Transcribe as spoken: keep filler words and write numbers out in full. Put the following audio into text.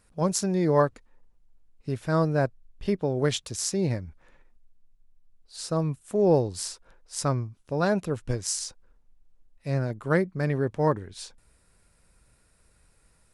Once in New York, he found that people wished to see him. Some fools, some philanthropists, and a great many reporters.